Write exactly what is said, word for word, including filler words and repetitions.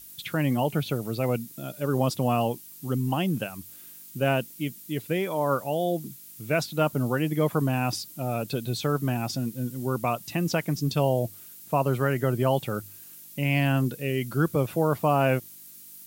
training altar servers, I would uh, every once in a while remind them that if if they are all vested up and ready to go for Mass, uh, to, to serve Mass, and, and we're about ten seconds until Father's ready to go to the altar, and a group of four or five